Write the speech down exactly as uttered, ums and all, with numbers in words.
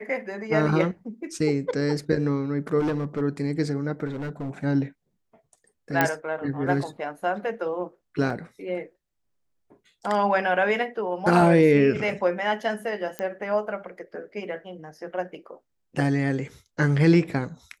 que es de día a Ajá, día. sí, entonces pues no, no hay problema, pero tiene que ser una persona confiable. Claro, Entonces, claro, no, prefiero la eso. confianza ante todo. Claro. Sí es. Ah, bueno, ahora vienes tú. Vamos a A ver si ver, después me da chance de yo hacerte otra porque tengo que ir al gimnasio un ratico. dale, dale. Angélica,